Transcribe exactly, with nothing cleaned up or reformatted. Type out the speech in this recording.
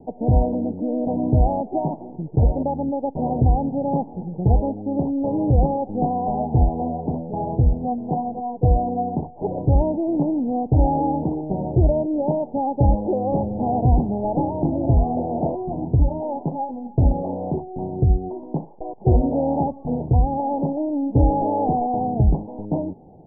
어려우면 그런 여자 예쁜 밥은 내가 잘 만들어 내가 볼 수 있는 여자 난 나가도 보이는 여자 그런 여자가 좋더라 너라니 좋다는 거 힘들었지 않은데